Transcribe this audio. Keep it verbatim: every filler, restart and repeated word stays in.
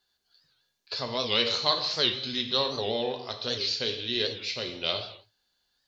Cafodd ei chorff ei gludo yn ôl at ei theulu yn Tsieina.